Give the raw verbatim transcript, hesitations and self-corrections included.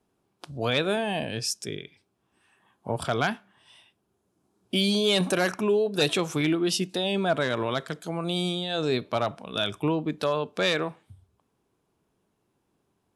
pueda, este, ojalá. Y entré al club, de hecho fui y lo visité y me regaló la calcamonía de, para el club y todo, pero